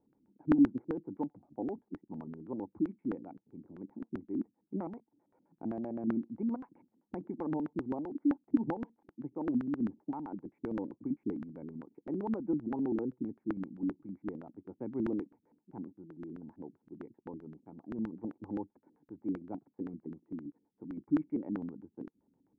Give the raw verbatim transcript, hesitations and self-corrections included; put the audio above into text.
Hur du försöker droppa bort som man drar appreciate that thing from it has dude you know it and then um D-Mac thank you for the host as well if you have two hosts they don't even start the show don't appreciate you very much anyone that does want to learn symmetry will appreciate that because every Linux campus is viewing and helps with the exposure of the camera anyone that wants to host does the exact same thing to you so we appreciate anyone that does it